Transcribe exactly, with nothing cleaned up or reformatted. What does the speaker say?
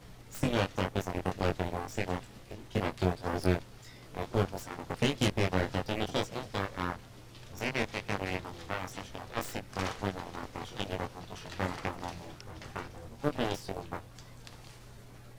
Szíjegtalpozókat lehetően a szépen kiraktunk az ő korpuszának a fényképével, tehát ő még hisztott az értékelőjében, a választásokat azt hitte, hogy nem látás egyre fontosabb benne kell menni a kompromisszumokba.